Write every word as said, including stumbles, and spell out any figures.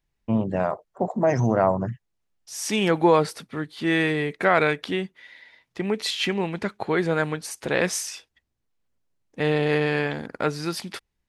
Ainda um pouco mais rural, né? Sim, eu gosto, porque, cara, aqui tem muito estímulo, muita coisa, né? Muito estresse. É... Às vezes eu sinto